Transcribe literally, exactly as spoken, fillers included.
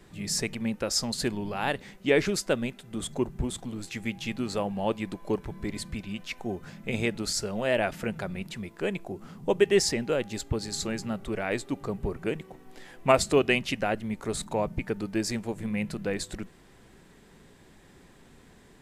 de segmentação celular e ajustamento dos corpúsculos divididos ao molde do corpo perispirítico em redução era francamente mecânico, obedecendo a disposições naturais do campo orgânico. Mas toda a entidade microscópica do desenvolvimento da estrutura